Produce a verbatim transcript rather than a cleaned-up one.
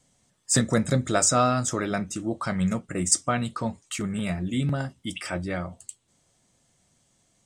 Se encuentra emplazada sobre el antiguo camino prehispánico que unía Lima y Callao.